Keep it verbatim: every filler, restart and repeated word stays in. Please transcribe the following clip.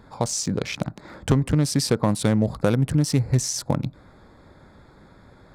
خاصی داشتن. تو میتونستی سکانس‌های مختلف میتونستی حس کنی.